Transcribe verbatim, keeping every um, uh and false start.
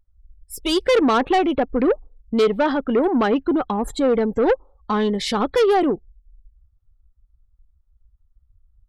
Speaker మాట్లాడేటప్పుడు నిర్వాహకులు మైకును of చేయడంతో ఆయన షాకయ్యారు.